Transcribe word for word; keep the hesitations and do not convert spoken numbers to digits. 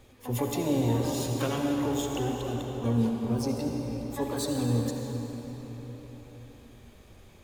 For fourteen years, Kalameko stood at University, focusing on it.